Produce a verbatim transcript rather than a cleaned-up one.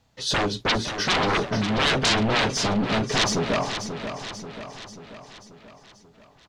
serves both Troy and nearby Melton and Castlegar.